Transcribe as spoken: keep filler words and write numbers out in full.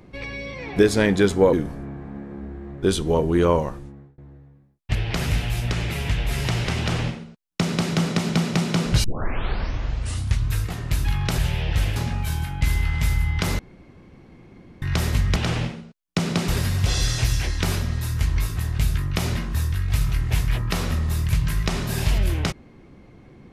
This ain't just what we do. This is what we are.